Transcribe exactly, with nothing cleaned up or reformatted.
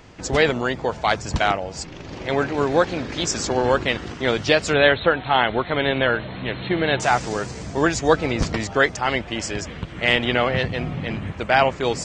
It's the way the Marine Corps fights its battles. And we're, we're working pieces, so we're working, you know, the jets are there at a certain time. We're coming in there, you know, two minutes afterwards. We're just working these, these great timing pieces. And, you know, and, and, and the battlefield